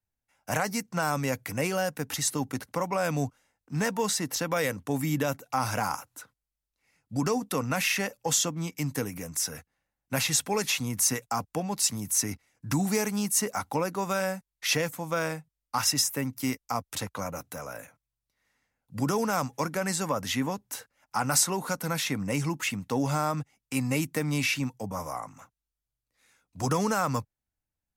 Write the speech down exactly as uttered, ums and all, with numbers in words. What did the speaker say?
radit nám, jak nejlépe přistoupit k problému, nebo si třeba jen povídat a hrát. Budou to naše osobní inteligence, naši společníci a pomocníci, důvěrníci a kolegové, šéfové, asistenti a překladatelé. Budou nám organizovat život a naslouchat našim nejhlubším touhám i nejtemnějším obavám. Budou nám